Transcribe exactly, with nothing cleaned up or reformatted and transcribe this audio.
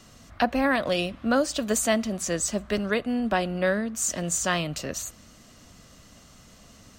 Apparently, most of the sentences have been written by nerds and scientists.